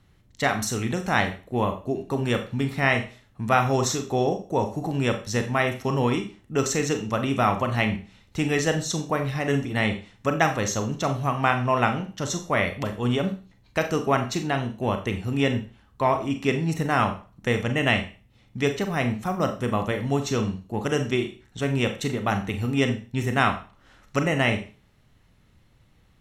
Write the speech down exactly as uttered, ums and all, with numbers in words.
trạm xử lý nước thải của cụm công nghiệp Minh Khai và hồ sự cố của khu công nghiệp dệt may Phố Nối được xây dựng và đi vào vận hành, thì người dân xung quanh hai đơn vị này vẫn đang phải sống trong hoang mang lo lắng cho sức khỏe bởi ô nhiễm. Các cơ quan chức năng của tỉnh Hưng Yên có ý kiến như thế nào về vấn đề này? Việc chấp hành pháp luật về bảo vệ môi trường của các đơn vị, doanh nghiệp trên địa bàn tỉnh Hưng Yên như thế nào? Vấn đề này